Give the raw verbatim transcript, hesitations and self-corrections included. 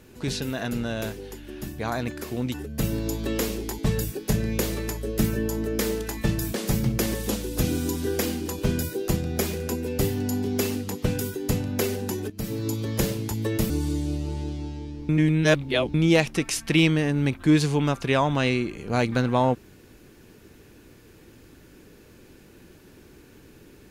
Kussen en uh, ja, eigenlijk gewoon die... Nu heb ik niet echt extreem in mijn keuze voor materiaal, maar ja, ik ben er wel